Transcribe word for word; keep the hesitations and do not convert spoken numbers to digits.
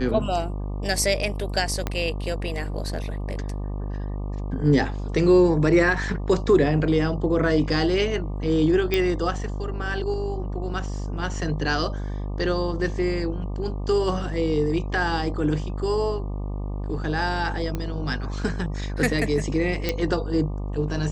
¿Cómo? No sé, en tu caso, ¿qué, qué opinas vos al respecto? Ya, tengo varias posturas, en realidad un poco radicales. Eh, yo creo que de todas se forma algo un poco más, más centrado, pero desde un punto eh, de vista ecológico, ojalá haya menos humanos. O sea que si quieren eh, eto- eh, eutanasia